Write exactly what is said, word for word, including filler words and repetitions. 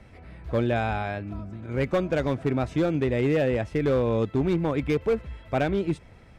con la recontra confirmación de la idea de hacerlo tú mismo, y que después, para mí,